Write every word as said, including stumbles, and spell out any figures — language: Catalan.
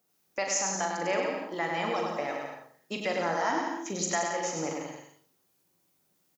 Per Sant Andreu, la neu al peu, i per Nadal fins dalt del fumeral.